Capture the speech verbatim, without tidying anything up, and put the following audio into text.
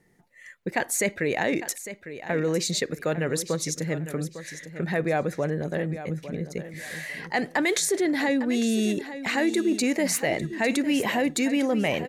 We can't separate out, can't separate our relationship with God and our responses to Him from, from how we are with one another in, in community. Um, I'm interested in how we, how do we do this then? How do we, how do we lament?